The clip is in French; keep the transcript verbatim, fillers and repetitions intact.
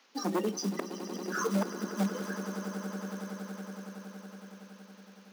de l'équipe.